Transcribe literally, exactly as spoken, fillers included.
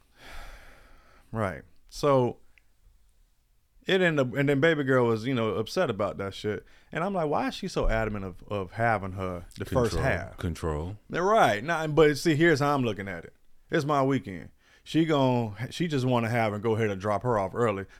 Right. So it ended up, and then baby girl was, you know, upset about that shit. And I'm like, why is she so adamant of, of having her the Control. first half? Control. They're right. Now, but see, here's how I'm looking at it. It's my weekend. She gon' she just want to have and go ahead and drop her off early